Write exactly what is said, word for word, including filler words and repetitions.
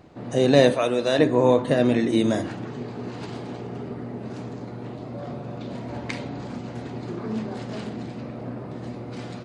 أي لا يفعل ذلك وهو كامل الإيمان.